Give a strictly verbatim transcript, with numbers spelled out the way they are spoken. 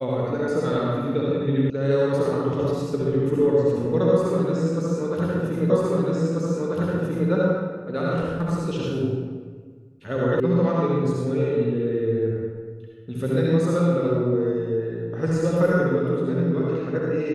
آه، هتلاقي مثلًا على الفيديو ده اتنين مليون تلاقي هو مثلًا عنده خمسة، ستة مليون followers فمجرد مثلًا ما ينزّل بس إن هو دخل الفيلم ده أصلًا ما ينزّل بس إن هو دخل الفيلم ده، أدي عندك خمسة، ستة شافوه. أيوه، إنما طبعًا ال اسمه إيه، ال الفنان مثلًا لو باحس بقى الفرق بين دلوقتي وزمان إن دلوقتي الحاجات إيه